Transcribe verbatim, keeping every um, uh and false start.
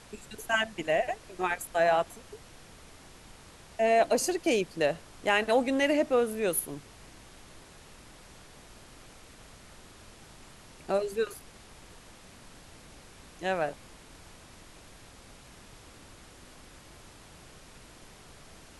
düşünsen bile üniversite hayatı. Ee, aşırı keyifli. Yani o günleri hep özlüyorsun. Özlüyorsun. Evet.